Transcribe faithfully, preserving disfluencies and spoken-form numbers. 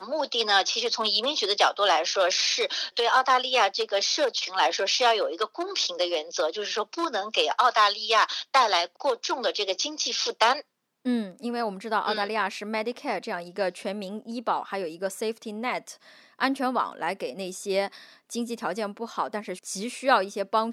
目的呢，其实从移民局的角度来说，是对澳大利亚这个社群来说是要有一个公平的原则，就是说不能给澳大利亚带来过重的这个经济负担。嗯，因为我们知道澳大利亚是 Medicare 这样一个全民医保，嗯、还有一个 Safety Net 安全网，来给那些经济条件不好但是急需要一些帮